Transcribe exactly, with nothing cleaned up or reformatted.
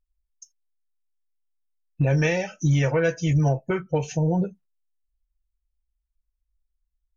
La mer y est relativement peu profonde.